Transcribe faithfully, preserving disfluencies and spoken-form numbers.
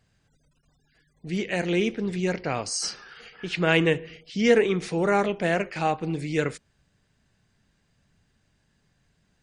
Wie erleben wir das? Ich meine, hier im Vorarlberg haben wir